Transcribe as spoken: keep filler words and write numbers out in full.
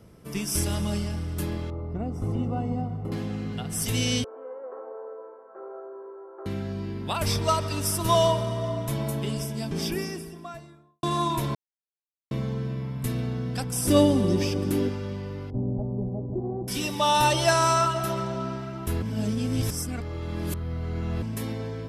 Ты самая красивая на свете. Вошла ты словно песня в жизнь мою, как солнышко зимая, а не весна.